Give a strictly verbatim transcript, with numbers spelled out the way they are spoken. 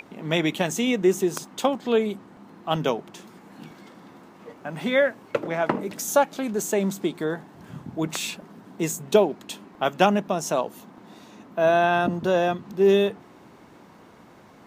Maybe you can see this is totally undoped. And here we have exactly the same speaker, which is doped. I've done it myself. And um, the